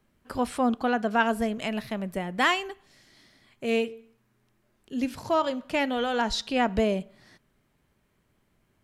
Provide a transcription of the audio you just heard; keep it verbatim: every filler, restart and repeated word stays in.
מיקרופון, כל הדבר הזה, אם אין לכם את זה עדיין. לבחור אם כן או לא להשקיע